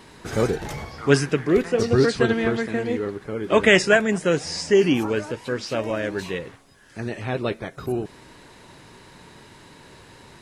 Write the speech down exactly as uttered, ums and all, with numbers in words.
Coded. Was it the Brutes that the was the Brutes first enemy, the first I ever, enemy you ever coded? Okay, yeah. So that means the city was the first level I ever did. And it had like that cool...